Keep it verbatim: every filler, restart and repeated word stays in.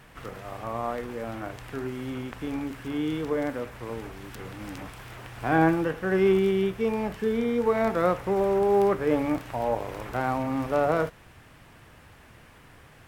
Cry and shrieking she went a-floating, and shrieking she went a-floating all down the